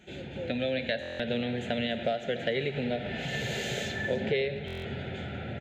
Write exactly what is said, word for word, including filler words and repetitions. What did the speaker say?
तुम लोगों ने कैसे, मैं दोनों के सामने यहाँ पासवर्ड सही लिखूँगा। ओके